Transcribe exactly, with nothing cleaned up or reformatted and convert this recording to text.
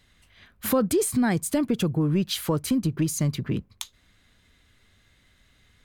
For dis night, temperature go reach fourteen degrees centigrade.